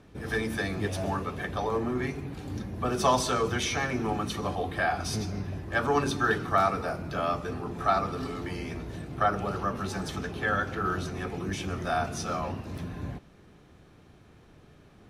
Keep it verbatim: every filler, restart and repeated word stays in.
If anything, it's more of a Piccolo movie, but it's also, there's shining moments for the whole cast. Mm-hmm. Everyone is very proud of that dub, and we're proud of the movie, and proud of what it represents for the characters and the evolution of that, so.